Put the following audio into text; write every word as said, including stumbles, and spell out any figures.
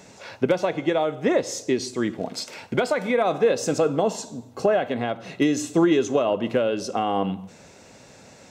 The best I could get out of this is three points. The best I could get out of this, since the most clay I can have, is three as well, because um,